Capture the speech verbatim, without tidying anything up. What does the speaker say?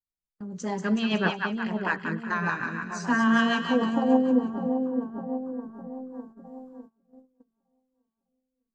น้องแจก็มีแบบแท็กต่างๆใช่โคโค่